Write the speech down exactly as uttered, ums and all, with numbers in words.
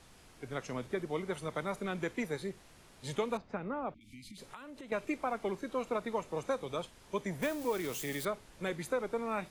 και την αξιωματική αντιπολίτευση να περνά στην αντεπίθεση, ζητώντας ξανά απαντήσεις, αν και γιατί παρακολουθεί το στρατηγός, προσθέτοντας ότι δεν μπορεί ο ΣΥΡΙΖΑ να εμπιστεύεται έναν